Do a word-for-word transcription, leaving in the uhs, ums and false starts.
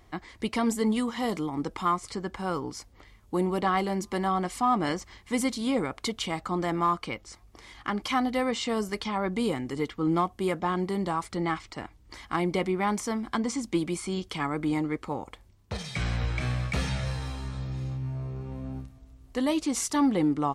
becomes the new hurdle on the path to the poles. Windward Island's banana farmers visit Europe to check on their markets. And Canada assures the Caribbean that it will not be abandoned after NAFTA. I'm Debbie Ransom, and this is B B C Caribbean Report. The latest stumbling block